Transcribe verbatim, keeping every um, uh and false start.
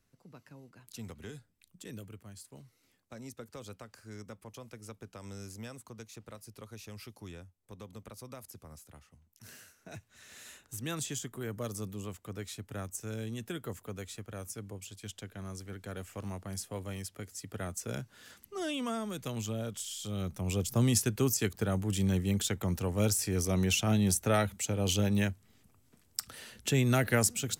Kuba Kaługa. Dzień dobry. Dzień dobry Państwu. Panie inspektorze, tak na początek zapytam. Zmian w kodeksie pracy trochę się szykuje. Podobno pracodawcy pana straszą. Zmian się szykuje bardzo dużo w kodeksie pracy. Nie tylko w kodeksie pracy, bo przecież czeka nas wielka reforma Państwowej Inspekcji Pracy. No i mamy tą rzecz, tą rzecz, tą instytucję, która budzi największe kontrowersje, zamieszanie, strach, przerażenie. Czyli nakaz